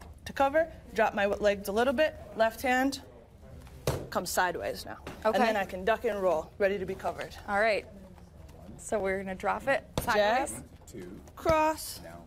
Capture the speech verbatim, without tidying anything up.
to cover, drop my legs a little bit, left hand, come sideways now. Okay. And then I can duck and roll, ready to be covered. All right. So we're gonna drop it sideways. Jab, two, cross, now